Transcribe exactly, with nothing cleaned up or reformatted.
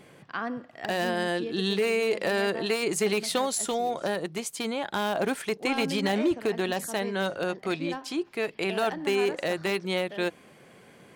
Euh, les, euh, les élections sont euh, destinées à refléter les dynamiques de la scène euh, politique et lors des euh, dernières